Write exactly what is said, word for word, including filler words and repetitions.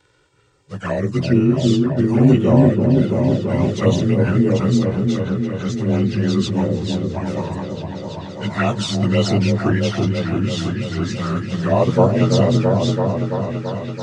The God of the Jews, the only God, the Old Testament and New Testament, is the one Jesus calls my Father. In Acts, the message preached to the Jews is that the God of our ancestors